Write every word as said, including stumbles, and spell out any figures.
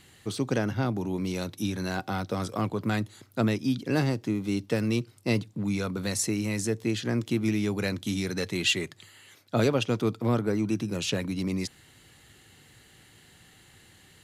Az ukrán háború miatt írná át az alkotmány, amely így lehetővé tenni egy újabb veszélyhelyzet és rendkívüli jogrend kihirdetését. A javaslatot Varga Judit igazságügyi miniszter